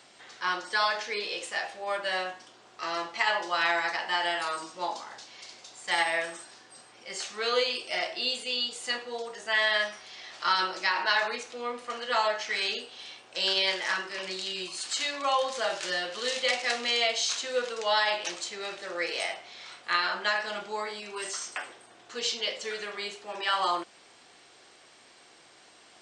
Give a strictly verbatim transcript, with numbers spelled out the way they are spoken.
um, Dollar Tree, except for the um, paddle wire. I got that at um, Walmart. So it's really an easy, simple design. Um, I got my Reform from the Dollar Tree, and I'm going to use two rolls of the blue deco mesh, two of the white, and two of the red. Uh, I'm not going to bore you with pushing it through the Reform. Y'all all know.